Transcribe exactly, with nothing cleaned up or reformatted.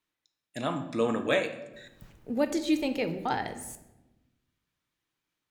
and I'm blown away. What did you think it was?